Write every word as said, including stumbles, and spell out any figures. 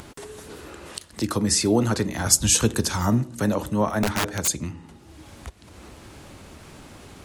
Die Kommission hat den ersten Schritt getan, wenn auch nur einen halbherzigen.